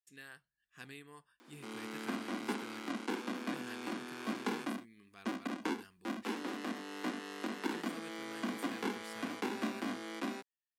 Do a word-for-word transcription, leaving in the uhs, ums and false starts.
نه همه ما یه حکایت فرهنگی داریم. به همه ما که ما برابر آدم بکشیم.